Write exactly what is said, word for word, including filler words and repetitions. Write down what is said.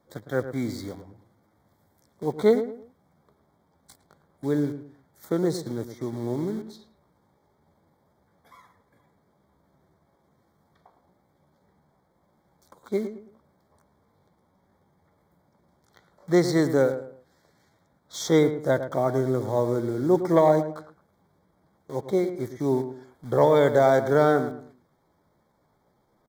trapezium. Okay, we'll finish in a few moments. Okay, this is the shape that cardinal vowel will look like. Okay, if you draw a diagram